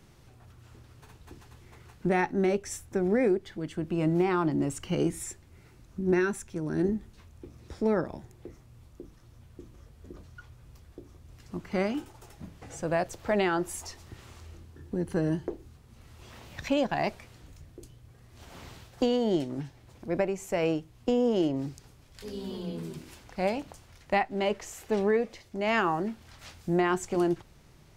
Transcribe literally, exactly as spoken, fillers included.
that makes the root, which would be a noun in this case, masculine plural. Okay? So that's pronounced with a chirek. Im. Everybody say im. Im. Okay? That makes the root noun masculine.